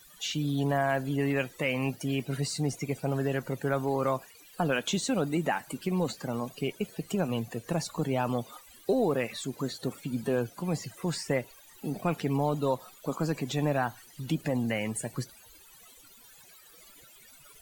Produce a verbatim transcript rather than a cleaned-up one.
Cina, video divertenti, professionisti che fanno vedere il proprio lavoro. Allora, ci sono dei dati che mostrano che effettivamente trascorriamo ore su questo feed, come se fosse in qualche modo qualcosa che genera dipendenza. Questo